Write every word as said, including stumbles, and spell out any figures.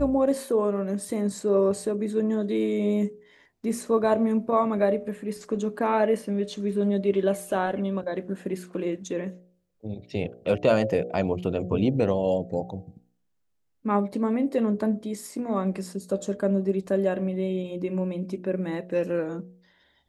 umore sono, nel senso, se ho bisogno di, di sfogarmi un po', magari preferisco giocare, se invece ho bisogno di rilassarmi, magari preferisco leggere. Mm, sì, e ultimamente hai molto tempo libero o poco? Ma ultimamente non tantissimo, anche se sto cercando di ritagliarmi dei, dei momenti per me, per,